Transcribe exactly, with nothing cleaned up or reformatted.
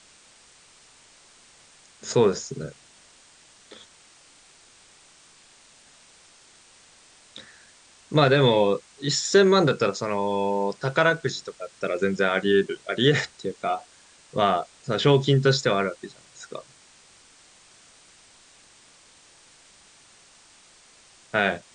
そうですね。まあでも、せんまんだったら、その、宝くじとかだったら全然あり得る、あり得るっていうか、まあ、その賞金としてはあるわけじゃないですか。はい。